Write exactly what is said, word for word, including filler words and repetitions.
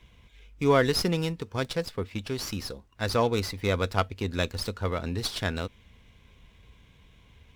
You are listening in to Podchats for Future C I S O. As always, if you have a topic you'd like us to cover on this channel,